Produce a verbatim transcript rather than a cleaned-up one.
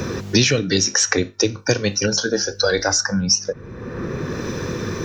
Visual Basic Scripting permette inoltre di effettuare task amministrativi.